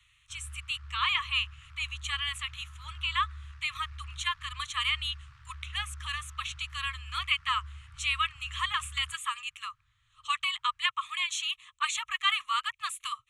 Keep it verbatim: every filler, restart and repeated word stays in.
ची स्थिती काय आहे ते विचारण्यासाठी फोन केला तेव्हा तुमच्या कर्मचाऱ्यांनी कुठलंच खरं स्पष्टीकरण न देता जेवण निघालं असल्याचं सांगितलं. हॉटेल आपल्या पाहुण्यांशी अशा प्रकारे वागत नसतं.